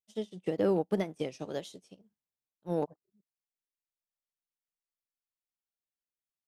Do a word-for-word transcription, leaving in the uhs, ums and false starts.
这是绝对我不能接受的事情。我